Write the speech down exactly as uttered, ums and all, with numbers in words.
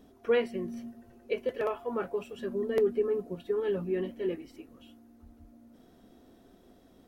Presents, este trabajo marcó su segunda y última incursión en los guiones televisivos.